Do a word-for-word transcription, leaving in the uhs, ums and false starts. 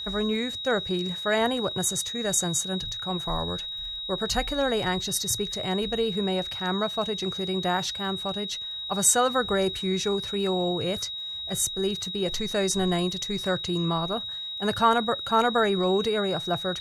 have renewed their appeal for any witnesses to this incident to come forward. We're particularly anxious to speak to anybody who may have camera footage, including dash cam footage, of a silver grey Peugeot three thousand eight. It's believed to be a two thousand nine to two thousand thirteen model in the Conor- Connerbury Road area of Lifford,